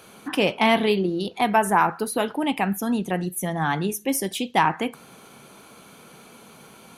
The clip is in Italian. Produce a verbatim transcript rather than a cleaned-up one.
Anche Henry Lee è basato su alcune canzoni tradizionali spesso citate